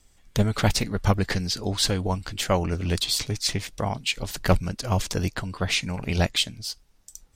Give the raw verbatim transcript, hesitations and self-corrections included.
Democratic Republicans also won control of the legislative branch of the government after the congressional elections.